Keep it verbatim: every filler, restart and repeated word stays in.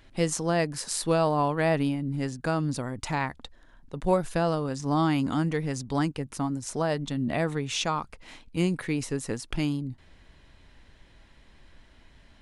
His legs swell already and his gums are attacked. The poor fellow is lying under his blankets on the sledge, and every shock increases his pain.